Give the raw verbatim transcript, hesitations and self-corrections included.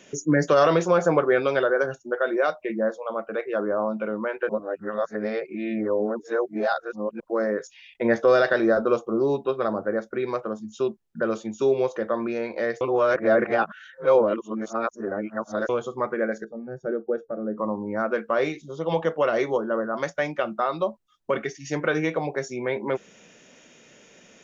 Me estoy ahora mismo desenvolviendo en el área de gestión de calidad, que ya es una materia que ya había dado anteriormente, bueno, yo la C D y O M C, pues en esto de la calidad de los productos, de las materias primas, de los, insu de los insumos, que también es un lugar de área de esos materiales que son necesarios pues para la economía del país. Entonces como que por ahí voy, la verdad me está encantando, porque sí siempre dije como que sí me, me